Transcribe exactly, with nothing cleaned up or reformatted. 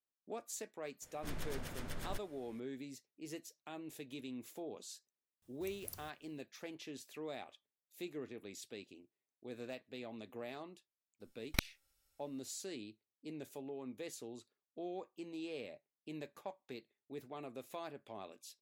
What separates Dunkirk from other war movies is its unforgiving force. We are in the trenches throughout, figuratively speaking, whether that be on the ground, the beach, on the sea, in the forlorn vessels, or in the air, in the cockpit with one of the fighter pilots.